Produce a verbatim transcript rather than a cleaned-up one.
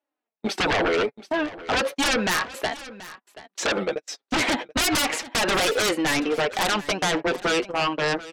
I'm still not waiting. I'm still not waiting. What's your max then? Seven minutes. My max, by the way, is ninety. Like, I don't think I would wait longer.